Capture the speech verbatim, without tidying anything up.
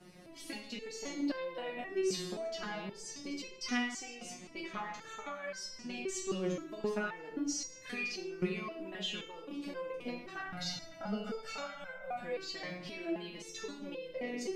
fifty percent died at least four times. They took taxis, they harmed cars, they explored both islands, creating real, measurable economic impact. A local car operator, Kieran Nevis, told me that it was